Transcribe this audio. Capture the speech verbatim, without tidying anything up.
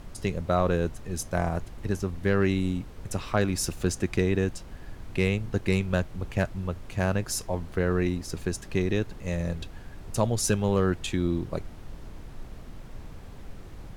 thing about it is that it is a very it's a highly sophisticated game. The game me- mecha- mechanics are very sophisticated, and it's almost similar to like